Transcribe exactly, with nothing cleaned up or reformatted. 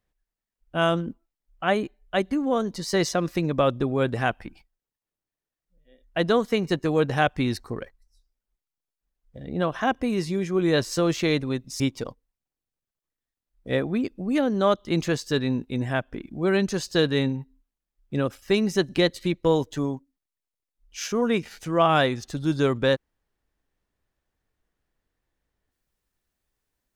Um, I I do want to say something about the word happy. I don't think that the word happy is correct. You know, happy is usually associated with zito. Uh, we we are not interested in, in happy. We're interested in, you know, things that get people to truly thrive, to do their best.